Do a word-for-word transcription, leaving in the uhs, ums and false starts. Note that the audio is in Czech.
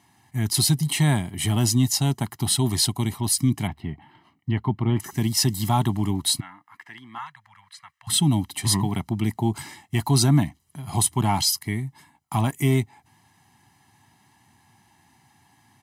Co se týče železnice, tak to jsou vysokorychlostní trati. Jako projekt, který se dívá do budoucna a který má do budoucna posunout Českou hmm. republiku jako zemi hospodářsky, ale i